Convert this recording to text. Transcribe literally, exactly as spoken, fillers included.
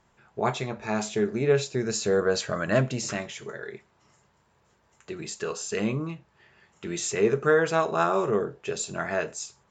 watching a pastor lead us through the service from an empty sanctuary. Do we still sing? Do we say the prayers out loud or just in our heads?